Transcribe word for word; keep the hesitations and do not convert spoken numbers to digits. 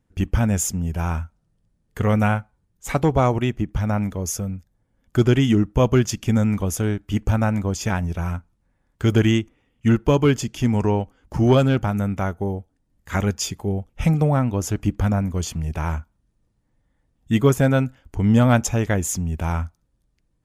비판했습니다. 그러나 사도 바울이 비판한 것은 그들이 율법을 지키는 것을 비판한 것이 아니라 그들이 율법을 지킴으로 구원을 받는다고 가르치고 행동한 것을 비판한 것입니다. 이것에는 분명한 차이가 있습니다.